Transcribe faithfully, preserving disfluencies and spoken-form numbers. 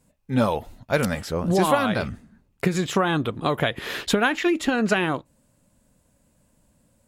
No, I don't think so. It's Why? just random. Because it's random. Okay. So it actually turns out